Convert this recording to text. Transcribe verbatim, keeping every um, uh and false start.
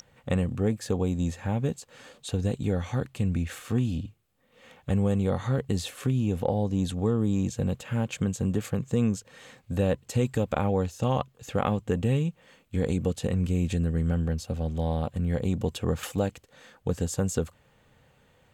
and it breaks away these habits so that your heart can be free. And when your heart is free of all these worries and attachments and different things that take up our thought throughout the day, you're able to engage in the remembrance of Allah, and you're able to reflect with a sense of